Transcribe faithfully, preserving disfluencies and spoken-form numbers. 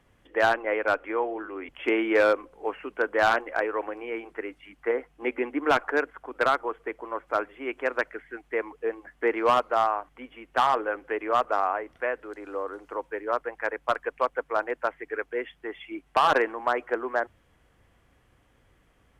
de ani ai radioului, cei o sută de ani ai României întregite. Ne gândim la cărți cu dragoste, cu nostalgie, chiar dacă suntem în perioada digitală, în perioada iPad-urilor, într-o perioadă în care parcă toată planeta se grăbește și pare numai că lumea